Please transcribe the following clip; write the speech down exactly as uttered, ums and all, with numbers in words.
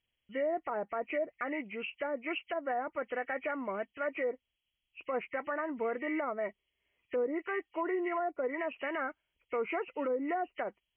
वेळ पाळपाचेर आनी जुश्ता जुश्त वेळापत्रकाच्या म्हत्वाचेर स्पश्टपणान भर दिल्लो हांवें. तरीकय कुडी निवळ करिनासतना तश्योच उडयल्ल्यो आसतात.